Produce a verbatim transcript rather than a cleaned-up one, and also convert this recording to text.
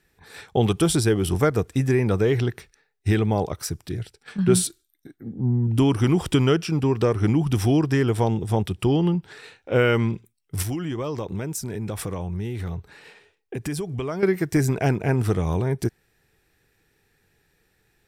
Ondertussen zijn we zover dat iedereen dat eigenlijk helemaal accepteert. Mm-hmm. Dus door genoeg te nudgen, door daar genoeg de voordelen van, van te tonen, um, voel je wel dat mensen in dat verhaal meegaan. Het is ook belangrijk, het is een en-en verhaal. Hè. Het is